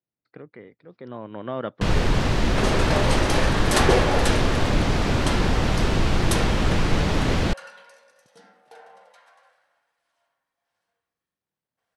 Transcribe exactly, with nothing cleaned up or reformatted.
Creo que creo que no no no habrá problema.